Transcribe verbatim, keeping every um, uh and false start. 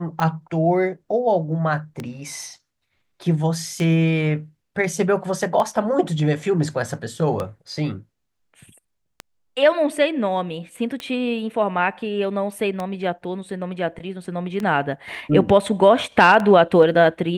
um ator ou alguma atriz que você percebeu que você gosta muito de ver filmes com essa pessoa? Sim. Eu não sei nome. Sinto te informar que eu não sei nome de ator, não sei nome de atriz, não sei nome de nada. Eu Hum. posso gostar do ator e da atriz